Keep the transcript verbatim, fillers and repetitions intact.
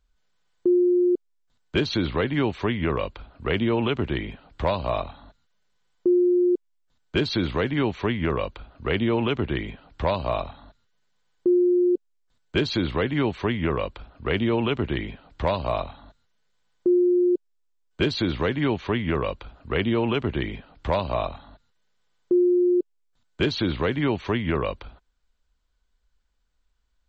This is Radio Free Europe, Radio Liberty, Praha. This is Radio Free Europe, Radio Liberty, Praha. This is Radio Free Europe, Radio Liberty, Praha. This is Radio Free Europe, Radio Liberty, Praha. This is Radio Free Europe.